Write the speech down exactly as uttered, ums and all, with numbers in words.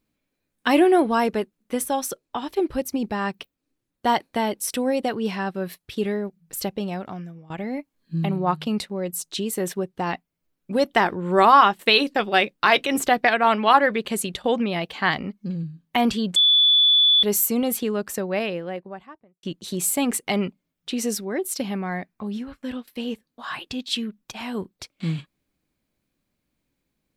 I don't know why, but this also often puts me back, that that story that we have of Peter stepping out on the water mm. and walking towards Jesus with that with that raw faith of like, I can step out on water because he told me I can. Mm. And he, as soon as he looks away, like what happens? He he sinks, and Jesus' words to him are, oh, you have little faith. Why did you doubt? Mm.